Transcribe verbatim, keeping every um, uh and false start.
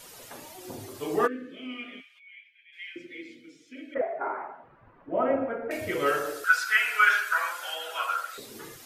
The word God implies that it is a specific type, one in particular distinguished from all others.